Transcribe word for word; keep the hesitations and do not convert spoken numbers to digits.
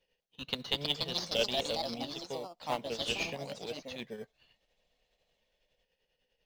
He continued his study of musical composition with tutor.